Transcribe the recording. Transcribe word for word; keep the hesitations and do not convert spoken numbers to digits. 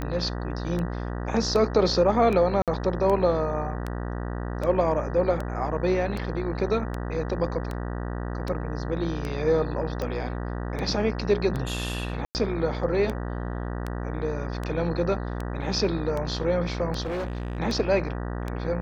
ناس كويتيين. بحس اكتر الصراحه لو انا هختار دوله دوله عر- دوله عربيه يعني خليج وكده، هي تبقى قطر. قطر بالنسبه لي هي الافضل يعني، من حيث حاجات كتير جدا، مش من حيث الحريه اللي في الكلام وكده، من حيث العنصريه مفيش فيها عنصريه، من حيث الاجر يعني، فاهم؟